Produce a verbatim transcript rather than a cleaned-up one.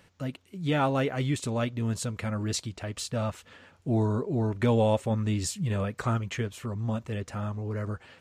like, yeah, like I used to like doing some kind of risky type stuff, or or go off on these, you know, like climbing trips for a month at a time or whatever.